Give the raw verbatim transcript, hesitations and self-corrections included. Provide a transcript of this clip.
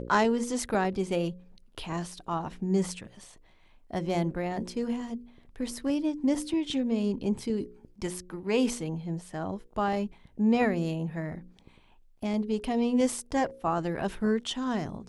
I was described as a cast-off mistress, a Van Brandt who had persuaded Mister Germain into disgracing himself by marrying her and becoming the stepfather of her child.